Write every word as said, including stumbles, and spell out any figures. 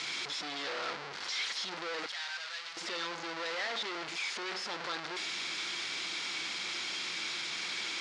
qui, euh, qui, qui a pas mal d'expérience de voyage et aussi son point de vue.